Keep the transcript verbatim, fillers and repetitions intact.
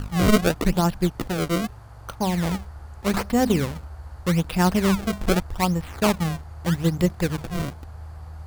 Neither could not be colder, calmer, or steadier than the countenance he put upon the sudden and vindictive attempt.